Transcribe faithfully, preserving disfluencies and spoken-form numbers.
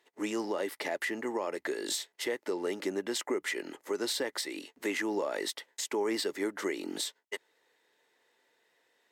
Real-life captioned eroticas. Check the link in the description for the sexy, visualized stories of your dreams.